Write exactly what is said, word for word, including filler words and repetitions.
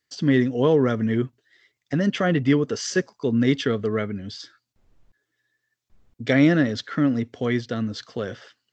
estimating oil revenue, and then trying to deal with the cyclical nature of the revenues. Guyana is currently poised on this cliff.